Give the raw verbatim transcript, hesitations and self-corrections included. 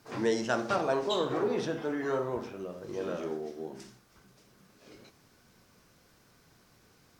Mi San parla ancora su lui se Torino Rosso là. Io non.